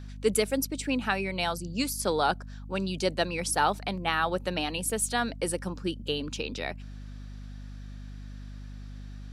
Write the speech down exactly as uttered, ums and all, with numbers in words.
The difference between how your nails used to look when you did them yourself and now with the Mani system is a complete game changer.